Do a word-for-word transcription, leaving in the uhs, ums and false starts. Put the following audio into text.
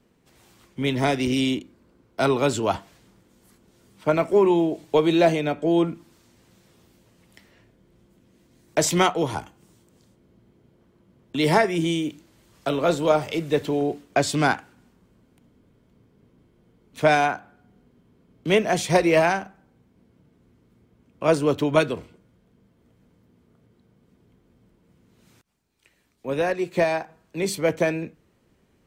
من هذه الغزوة. فنقول وبالله نقول أسماؤها لهذه الغزوة عدة أسماء، فمن أشهرها غزوة بدر، وذلك نسبة